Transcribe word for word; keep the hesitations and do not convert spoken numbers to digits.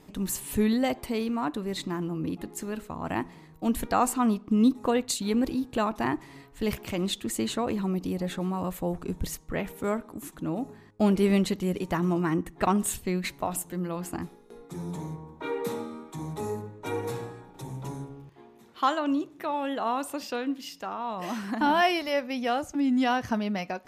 ums Füllen-Thema, du wirst noch mehr dazu erfahren. Und für das habe ich Nicole Schiemer eingeladen. Vielleicht kennst du sie schon, ich habe mit ihr schon mal eine Folge über das Breathwork aufgenommen. Und ich wünsche dir in diesem Moment ganz viel Spass beim Hören. Hallo Nicole, oh, so schön bist du da. Hi liebe Jasmin, ja, ich habe mich mega